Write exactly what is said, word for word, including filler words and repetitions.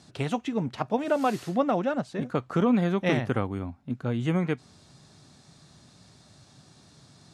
계속 지금 자범이란 말이 두 번 나오지 않았어요? 그러니까 그런 해석도 예. 있더라고요. 그러니까 이재명 대표